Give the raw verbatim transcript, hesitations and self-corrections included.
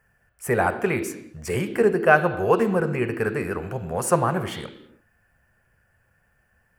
சில அத்லீட்ஸ் ஜெயிக்கிறதுக்காக போதை மருந்து எடுக்கிறது ரொம்ப மோசமான விஷயம்.